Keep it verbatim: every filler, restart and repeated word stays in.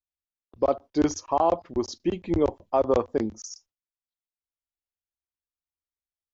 But this heart was speaking of other things.